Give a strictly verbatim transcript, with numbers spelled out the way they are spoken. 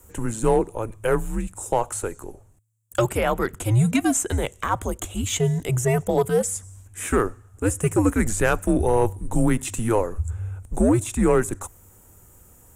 to result on every clock cycle. Okay, Albert, can you give us an application example of this? Sure. Let's take a look at an example of GoHDR. GoHDR is a